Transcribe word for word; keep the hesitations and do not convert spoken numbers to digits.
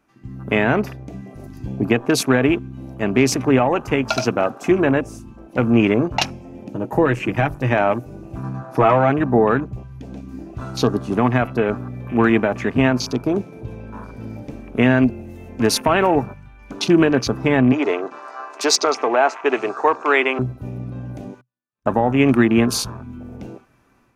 And we get this ready, and basically all it takes is about two minutes of kneading. And of course, you have to have flour on your board so that you don't have to worry about your hand sticking. And this final two minutes of hand kneading just does the last bit of incorporating of all the ingredients